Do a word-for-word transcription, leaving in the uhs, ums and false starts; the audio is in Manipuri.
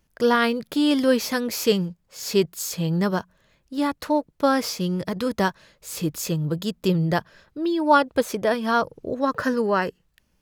ꯀ꯭ꯂꯥꯌꯦꯟꯠꯀꯤ ꯂꯣꯏꯁꯪꯁꯤꯡ ꯁꯤꯠ ꯁꯦꯡꯅꯕ ꯌꯥꯠꯊꯣꯛꯄꯁꯤꯡ ꯑꯗꯨꯗ ꯁꯤꯠ ꯁꯦꯡꯕꯒꯤ ꯇꯤꯝꯗ ꯃꯤ ꯋꯥꯠꯄꯁꯤꯗ ꯑꯩꯍꯥꯛ ꯋꯥꯈꯜ ꯋꯥꯏ ꯫